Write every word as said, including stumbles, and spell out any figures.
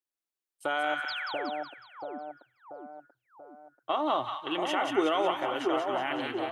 ف آه، اللي مش عاجبه يروّح يا باشا، إحنا يعني